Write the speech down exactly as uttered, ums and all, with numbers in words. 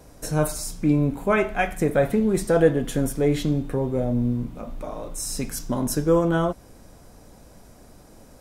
Has been quite active. I think we started a translation program about six months ago now.